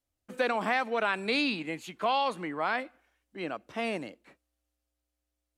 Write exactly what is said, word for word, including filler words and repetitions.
if they don't have what I need? And she calls me, right? Be in a panic.